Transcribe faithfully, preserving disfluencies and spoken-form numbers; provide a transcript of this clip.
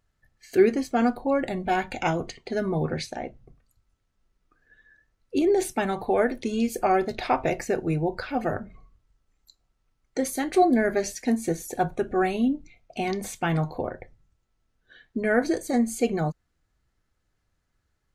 through the spinal cord and back out to the motor side. In the spinal cord, these are the topics that we will cover. The central nervous consists of the brain and spinal cord. Nerves that send signals